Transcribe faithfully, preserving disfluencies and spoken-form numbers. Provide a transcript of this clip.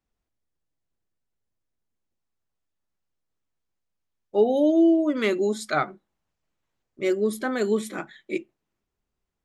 Uy, me gusta, me gusta, me gusta.